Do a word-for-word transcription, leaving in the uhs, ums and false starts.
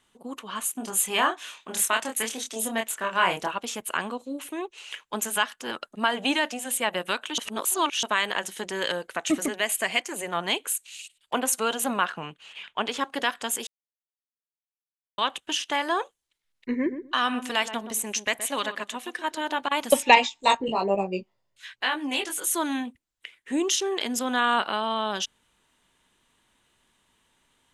Gut, wo hast 'n das her? Und es war tatsächlich diese Metzgerei. Da habe ich jetzt angerufen und sie sagte mal wieder dieses Jahr wäre wirklich so 'n Schwein, also für de äh, Quatsch, für Silvester hätte sie noch nix und das würde sie machen. Und ich habe gedacht, dass ich dort bestelle, Mhm. ähm, vielleicht noch 'n bisschen Spätzle oder Kartoffelgratin dabei. So Das Fleischplatten dann oder wie? ähm, ne, das ist so 'n Hühnchen in so 'ner, äh, Sch